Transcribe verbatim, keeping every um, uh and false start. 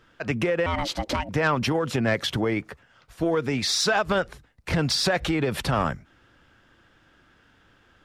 To get in to take down Georgia next week for the seventh consecutive time.